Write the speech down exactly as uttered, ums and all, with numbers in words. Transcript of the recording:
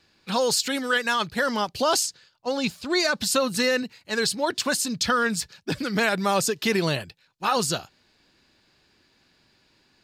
Whole streaming right now on Paramount Plus. Only three episodes in, and there's more twists and turns than the Mad Mouse at Kittyland. Wowza.